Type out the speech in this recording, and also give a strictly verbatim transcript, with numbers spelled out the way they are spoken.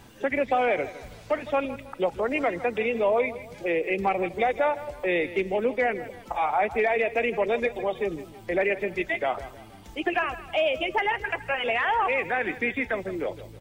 Yo quiero saber cuáles son los problemas que están teniendo hoy eh, en Mar del Plata eh, que involucran a, a este área tan importante como es el, el área científica. Disculpa, eh, ¿quieres hablar con nuestro delegado? Eh, dale, sí, sí, estamos en vivo.